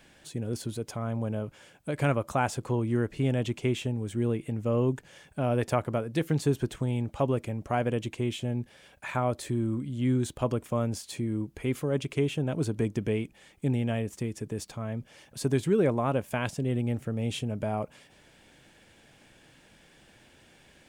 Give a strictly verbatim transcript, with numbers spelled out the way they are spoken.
So, you know, this was a time when a, a kind of a classical European education was really in vogue. Uh, they talk about the differences between public and private education, how to use public funds to pay for education. That was a big debate in the United States at this time. So there's really a lot of fascinating information about